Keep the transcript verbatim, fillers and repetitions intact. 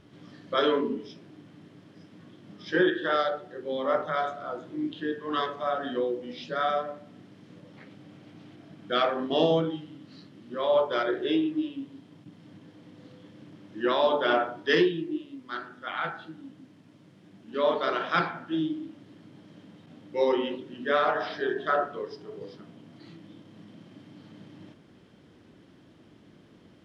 بیان میشه. شرکت عبارت است از اینکه دو نفر یا بیشتر در مالی یا در عینی یا در دینی، منفعتی یا در حقی با یکدیگر شرکت داشته باشند.